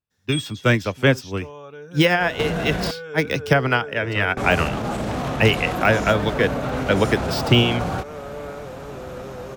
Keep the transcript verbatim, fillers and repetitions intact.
do some things offensively. Yeah, it, it's I, Kevin. I, I mean, I, I don't know. I, I I look at I look at this team.